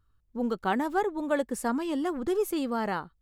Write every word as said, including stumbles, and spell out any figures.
உங்க கணவர் உங்களுக்கு சமையல்ல உதவி செய்வாரா?